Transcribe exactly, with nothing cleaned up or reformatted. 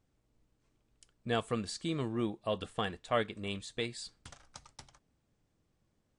Now from the schema root, I'll define a target namespace.